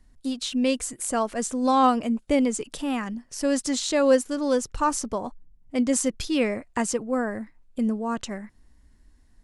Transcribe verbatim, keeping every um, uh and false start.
Each makes itself as long and thin as it can, so as to show as little as possible, and disappear, as it were, in the water.